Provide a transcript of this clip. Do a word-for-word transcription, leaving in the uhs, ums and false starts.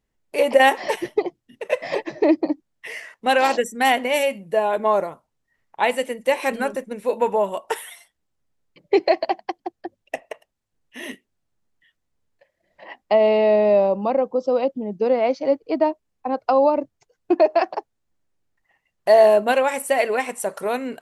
ايه ده؟ مرة واحدة اسمها ناهد عمارة عايزة تنتحر، مم. نطت من فوق باباها. آه مرة كوسة وقعت من الدور العاشر، قالت ايه ده، انا اتقورت. آه مرة واحد سأل واحد سكران